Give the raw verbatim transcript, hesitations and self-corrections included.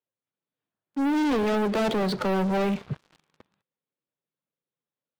Не, я ударилась головой.